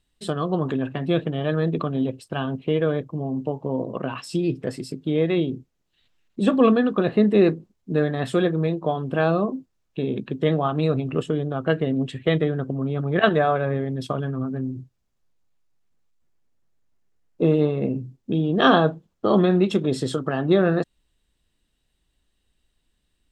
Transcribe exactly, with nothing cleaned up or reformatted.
eso, ¿no? Como que el argentino generalmente con el extranjero es como un poco racista, si se quiere, y, y yo por lo menos con la gente de, de Venezuela que me he encontrado, que, que tengo amigos incluso viendo acá, que hay mucha gente, hay una comunidad muy grande ahora de venezolanos acá en- eh, y nada, todos me han dicho que se sorprendieron